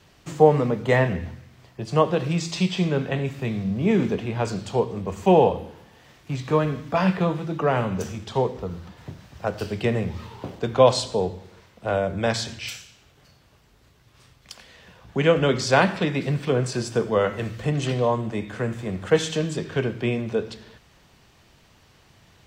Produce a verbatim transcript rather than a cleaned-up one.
form them again. It's not that he's teaching them anything new that he hasn't taught them before. He's going back over the ground that he taught them at the beginning, the gospel uh, message. We don't know exactly the influences that were impinging on the Corinthian Christians. It could have been that